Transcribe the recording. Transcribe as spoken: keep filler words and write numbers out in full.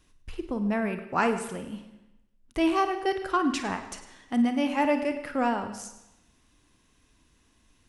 People married wisely. They had a good contract, and then they had a good carouse.